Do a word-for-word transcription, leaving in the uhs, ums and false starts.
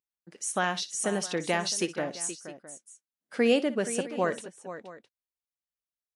slash sinister dash secrets. Created with support.